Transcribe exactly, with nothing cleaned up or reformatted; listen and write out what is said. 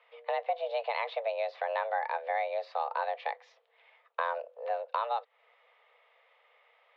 And the fifty G can actually be used for a number of very useful other tricks. Um, the envelope